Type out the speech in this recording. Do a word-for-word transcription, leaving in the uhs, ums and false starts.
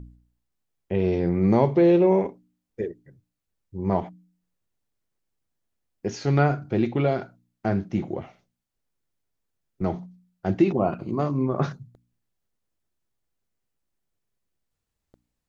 Eh, no, pero eh, no. Es una película antigua. No. Antigua. No, no.